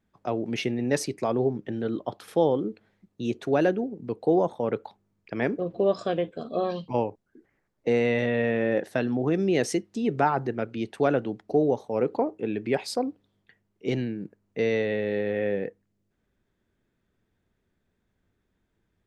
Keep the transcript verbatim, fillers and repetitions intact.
او مش ان الناس يطلع لهم، ان الاطفال يتولدوا بقوة خارقة. تمام. قوة خارقة، اه. اه. آه، فالمهم يا ستي، بعد ما بيتولدوا بقوة خارقة اللي بيحصل ان آه،